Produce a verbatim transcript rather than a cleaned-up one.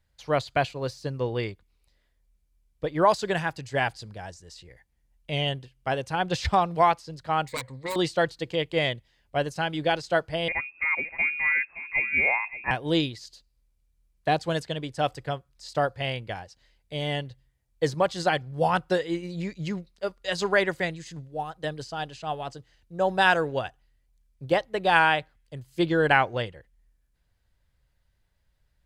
rush specialists in the league. But you're also going to have to draft some guys this year. And by the time Deshaun Watson's contract really starts to kick in, by the time you got to start paying at least, that's when it's going to be tough to come start paying guys. And as much as I'd want the you you as a Raider fan, you should want them to sign Deshaun Watson no matter what. Get the guy and figure it out later.